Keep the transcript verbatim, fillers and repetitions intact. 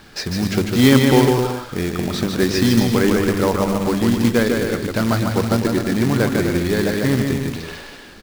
Hace mucho tiempo, eh, como siempre decimos, por ahí los que trabajamos en política, el capital más importante que tenemos es la credibilidad de la gente.